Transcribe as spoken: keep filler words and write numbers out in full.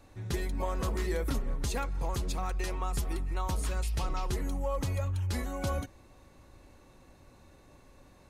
Big man no behave. Chap punch hard, they must speak nonsense. Man a real warrior, real warrior.